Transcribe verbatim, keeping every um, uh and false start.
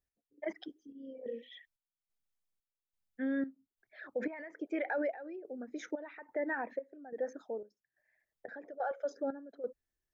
ناس كتير. امم وفيها ناس كتير قوي قوي، ومفيش ولا حد انا عارفاه في المدرسه خالص. دخلت بقى الفصل وانا متوتره.